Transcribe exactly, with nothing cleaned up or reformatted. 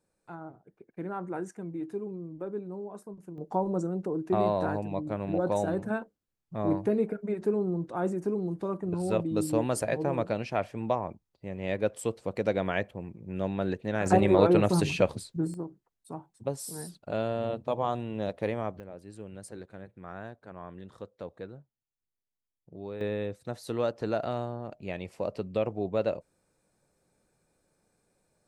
آه ك- كريم عبد العزيز كان بيقتله من باب ان هو اصلا في المقاومه زي ما انت قلت لي اه بتاعت هم ال- كانوا الوقت مقاومة. ساعتها. اه والتاني كان بيقتله من منط... عايز يقتله من منطلق ان هو بالظبط، بي... بس هم بي... ساعتها ما هو. كانوش عارفين بعض، يعني هي جت صدفة كده جمعتهم ان هم الاتنين عايزين ايوه يموتوا ايوه نفس فاهمك الشخص. بالظبط. صح صح تمام. بس آه طبعا كريم عبد العزيز والناس اللي كانت معاه كانوا عاملين خطة وكده، وفي نفس الوقت لقى يعني في وقت الضرب وبدأ